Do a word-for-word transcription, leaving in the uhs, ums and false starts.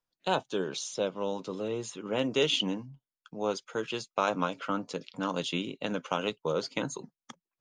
After several delays, Rendition was purchased by Micron Technology and the project was cancelled.